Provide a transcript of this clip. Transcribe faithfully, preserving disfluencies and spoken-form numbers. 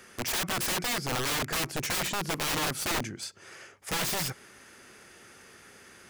shopping centers and around concentrations of I D F soldiers. Forces